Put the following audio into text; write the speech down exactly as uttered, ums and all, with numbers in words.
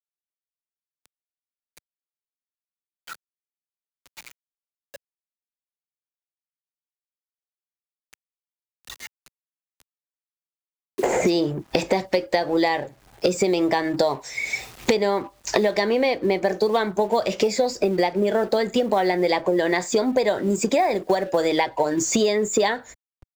Sí, está espectacular. Ese me encantó. Pero lo que a mí me, me perturba un poco es que ellos en Black Mirror todo el tiempo hablan de la clonación, pero ni siquiera del cuerpo, de la conciencia